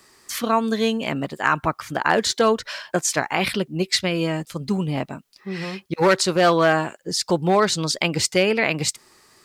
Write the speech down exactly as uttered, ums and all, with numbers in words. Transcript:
verandering en met het aanpakken van de uitstoot, dat ze daar eigenlijk niks mee uh, van doen hebben. Mm-hmm. Je hoort zowel uh, Scott Morrison als Angus Taylor. Angus